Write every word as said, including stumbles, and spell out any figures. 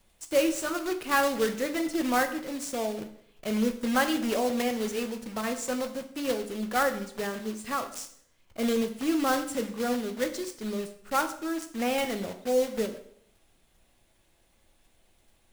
Today some of the cattle were driven to market and sold, and with the money the old man was able to buy some of the fields and gardens round his house, and in a few months had grown the richest and most prosperous man in the whole village.